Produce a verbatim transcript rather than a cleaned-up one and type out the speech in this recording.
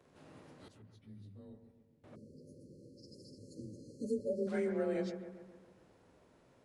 Are you really?